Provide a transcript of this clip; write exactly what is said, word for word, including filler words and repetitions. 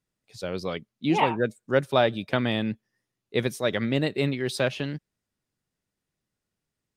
because I was like, usually yeah. red red flag, you come in, if it's like a minute into your session,